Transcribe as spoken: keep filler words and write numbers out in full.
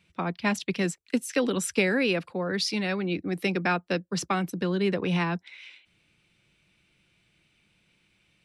podcast because it's a little scary, of course, you know, when you would think about the responsibility that we have.